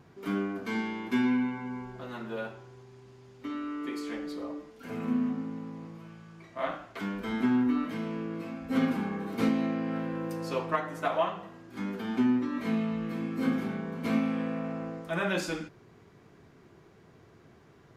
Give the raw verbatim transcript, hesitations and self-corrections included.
and then the B string as well. Alright? So practice that one. And then there's some